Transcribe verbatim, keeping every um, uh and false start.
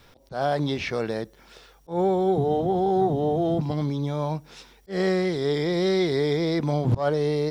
Montagne et Cholette, oh, oh, oh, oh, mon mignon, et, et, et mon valet.